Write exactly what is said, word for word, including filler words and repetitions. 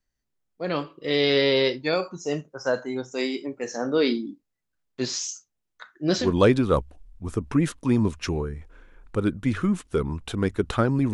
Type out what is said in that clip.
Bueno, eh, yo pues, em- o sea, te digo, estoy empezando y pues no Were sé. lighted up with a brief gleam of joy, but it behooved them to make a timely